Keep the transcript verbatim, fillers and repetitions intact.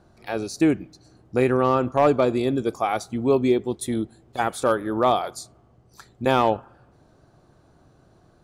as a student. Later on, probably by the end of the class, you will be able to tap start your rods. Now,